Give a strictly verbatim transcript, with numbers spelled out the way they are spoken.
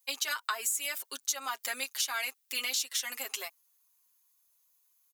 पुणेच्या I C F उच्च माध्यमिक शाळेत तिने शिक्षण घेतले.